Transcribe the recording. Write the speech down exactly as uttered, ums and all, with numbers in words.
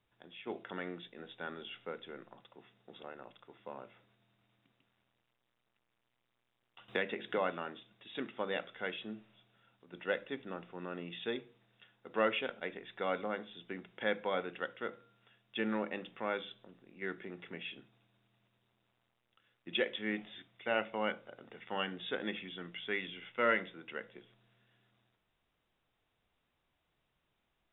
and shortcomings in the standards referred to in Article, also in Article five. The A TEX guidelines to simplify the application of the Directive nine forty-nine E C. A brochure, A TEX guidelines, has been prepared by the Directorate General Enterprise of the European Commission. The objective is to clarify and define certain issues and procedures referring to the Directive.